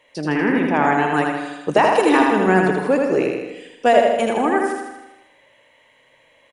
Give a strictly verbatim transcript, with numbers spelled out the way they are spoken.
to my earning power. And I'm like, well, that can happen rather quickly. But in order